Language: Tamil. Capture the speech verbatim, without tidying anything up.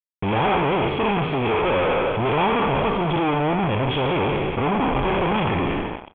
நானே எக்ஸ்பெரிமெண்ட் செய்யறப்ப ஏதாவது தப்பு செஞ்சிருவோம்னு நினைச்சாலே ரொம்ப பதட்டமா இருக்கு.